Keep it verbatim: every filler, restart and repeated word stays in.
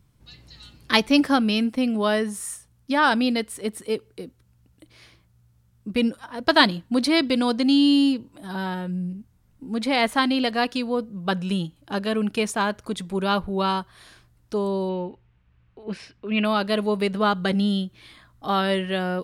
I think her main thing was, yeah, I mean, it's it's it, it बिन पता नहीं मुझे बिनोदिनी अम, मुझे ऐसा नहीं लगा कि वो बदली अगर उनके साथ कुछ बुरा हुआ तो उस यू you नो know, अगर वो विधवा बनी और अ,